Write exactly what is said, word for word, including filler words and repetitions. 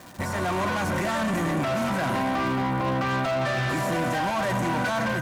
Es el amor más grande de mi vida. Y sin temor a equivocarme,